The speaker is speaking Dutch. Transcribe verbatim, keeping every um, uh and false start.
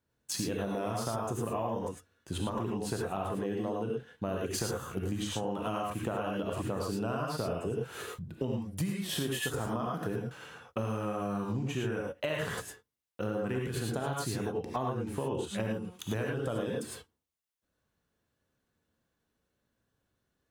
en haar nazaten vooral, want het is makkelijk om te zeggen Afro-Nederlander, maar ik zeg het liefst gewoon Afrika en de Afrikaanse nazaten. Om die switch te gaan maken, uh, moet je echt uh, representatie hebben op alle niveaus. En we hebben het talent.